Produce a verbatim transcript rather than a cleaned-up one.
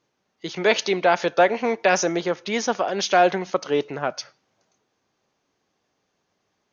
Ich möchte ihm dafür danken, dass er mich auf dieser Veranstaltung vertreten hat.